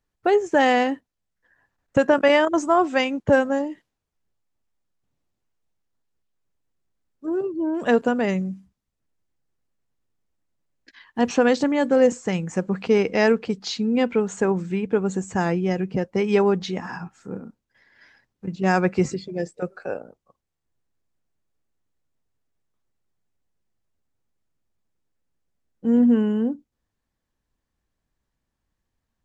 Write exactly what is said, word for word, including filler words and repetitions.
Pois é. Você também é anos noventa, né? Uhum, eu também. É, principalmente na minha adolescência, porque era o que tinha pra você ouvir, pra você sair, era o que ia ter, e eu odiava. Odiava que isso estivesse tocando. Uhum.